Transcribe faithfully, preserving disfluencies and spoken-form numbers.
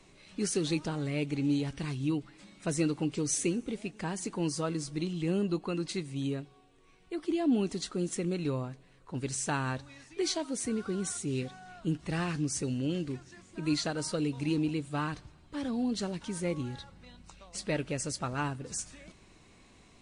E o seu jeito alegre me atraiu, fazendo com que eu sempre ficasse com os olhos brilhando quando te via. Eu queria muito te conhecer melhor, conversar, deixar você me conhecer, entrar no seu mundo e deixar a sua alegria me levar para onde ela quiser ir. Espero que essas palavras